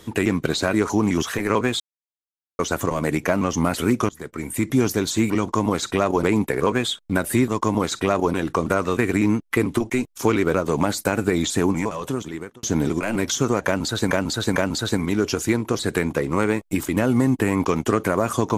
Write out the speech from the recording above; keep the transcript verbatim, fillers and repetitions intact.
de empresario Junius G. Groves. Los afroamericanos más ricos de principios del siglo como esclavo veinte Groves, nacido como esclavo en el condado de Greene, Kentucky, fue liberado más tarde y se unió a otros libertos en el gran éxodo a Kansas en Kansas en Kansas en mil ochocientos setenta y nueve, y finalmente encontró trabajo como